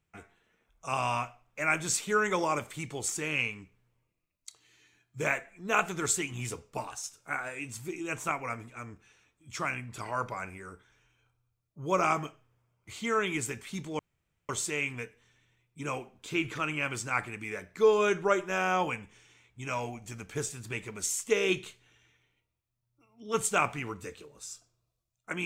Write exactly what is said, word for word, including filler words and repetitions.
Uh, and I'm just hearing a lot of people saying that, not that they're saying he's a bust. Uh, it's that's not what I'm I'm trying to harp on here. What I'm hearing is that people are saying that, you know, Cade Cunningham is not going to be that good right now, and, you know, did the Pistons make a mistake? Let's not be ridiculous.